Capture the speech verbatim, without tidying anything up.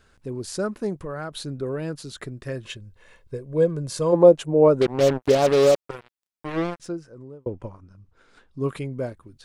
There was something perhaps in Dorance's contention that women so much more than men gather up their experiences and live upon them, looking backwards.